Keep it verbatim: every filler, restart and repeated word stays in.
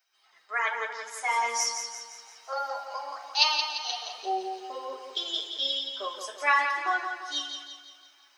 Bradwood says, O O E E O O E E goes a Bradwood.